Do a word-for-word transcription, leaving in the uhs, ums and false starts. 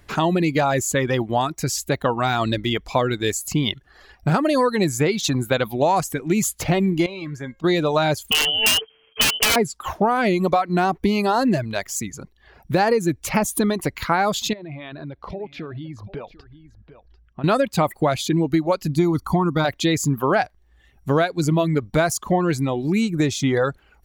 how many guys say they want to stick around and be a part of this team? And how many organizations that have lost at least ten games in three of the last four years, guys crying about not being on them next season? That is a testament to Kyle Shanahan and the culture he's built. Another tough question will be what to do with cornerback Jason Verrett. Verrett was among the best corners in the league this year,